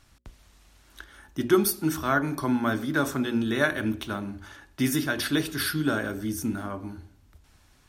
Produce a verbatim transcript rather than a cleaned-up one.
Die dümmsten Fragen kommen mal wieder von den Lehrämtlern, die sich als schlechte Schüler erwiesen haben.